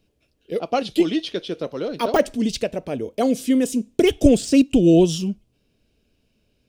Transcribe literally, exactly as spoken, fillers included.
Eu, a parte que, política te atrapalhou, então? A parte política atrapalhou. É um filme, assim, preconceituoso.